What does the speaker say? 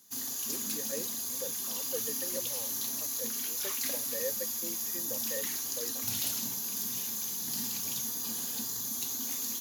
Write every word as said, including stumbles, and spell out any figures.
顯示喺市民反對嘅聲音下，拆除古蹟或者迫遷村落嘅原居民。